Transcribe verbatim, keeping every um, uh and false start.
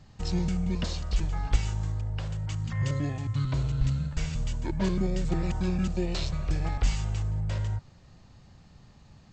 Never over,